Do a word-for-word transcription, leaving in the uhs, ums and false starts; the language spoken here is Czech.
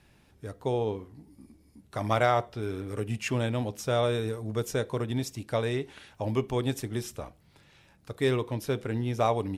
jako kamarád rodičů, nejenom otce, ale vůbec se jako rodiny stýkali a on byl původně cyklista. Takový dokonce první závod